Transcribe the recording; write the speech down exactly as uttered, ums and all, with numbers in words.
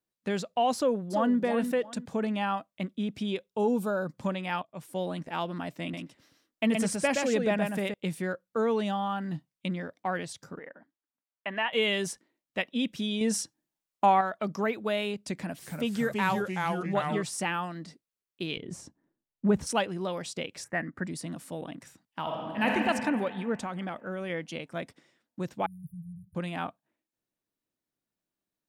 There's also one so benefit one, one. to putting out an E P over putting out a full-length album, I think. And it's, and it's especially, especially a benefit, benefit if you're early on in your artist career. And that is that E Ps are a great way to kind of kind figure, of figure out, out what out. your sound is with slightly lower stakes than producing a full-length album. And I think that's kind of what you were talking about earlier, Jake, like with why putting out